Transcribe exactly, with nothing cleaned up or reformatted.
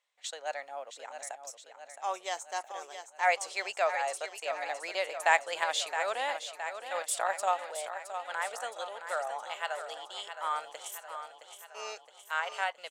Actually, let her know it'll be on this episode. Oh, yes, definitely. All right, so here we go, guys. Let's see. I'm going to read it exactly how she wrote it. So it starts off with, when I was a little girl, I had a lady on this. I'd had an